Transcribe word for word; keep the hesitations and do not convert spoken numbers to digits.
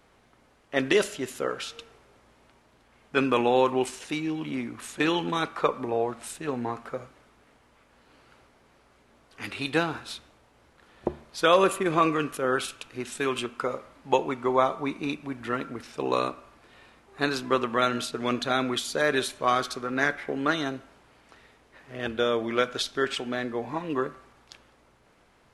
And if you thirst, then the Lord will fill you. Fill my cup, Lord, fill my cup. And He does. So if you hunger and thirst, He fills your cup. But we go out, we eat, we drink, we fill up. And as Brother Branham said one time, we satisfy us to the natural man. And uh, we let the spiritual man go hungry.